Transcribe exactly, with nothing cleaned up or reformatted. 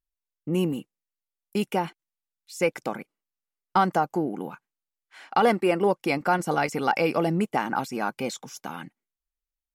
Nimi, ikä, sektori. Antaa kuulua. Alempien luokkien kansalaisilla ei ole mitään asiaa keskustaan.